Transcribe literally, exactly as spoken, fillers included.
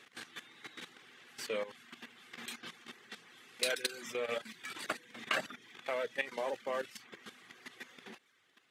So that is uh, how I paint model parts.